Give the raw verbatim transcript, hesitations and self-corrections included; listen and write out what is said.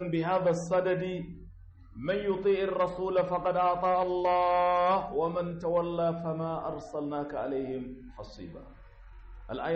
بهذا الصدد من يطيع الرسول فقد أطاع الله ومن تولى فما أرسلناك عليهم حصيبا. الآية